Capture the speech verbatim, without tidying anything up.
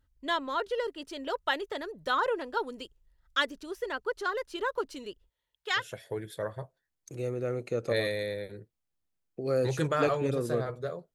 నా మాడ్యులర్ కిచెన్లో పనితనం దారుణంగా ఉంది, అది చూసి నాకు చాలా చిరాకొచ్చింది. క్యాప్ اشرحه لي بصراحة. جامد، اعمل كده طبعا. آه، ممكن وشوف بقى بلاك أول ميرور مسلسل برضه. هبدأه